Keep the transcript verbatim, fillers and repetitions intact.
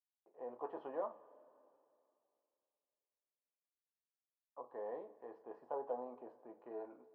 ¿El coche soy yo? Ok, este, sí sabe también que, este, que el,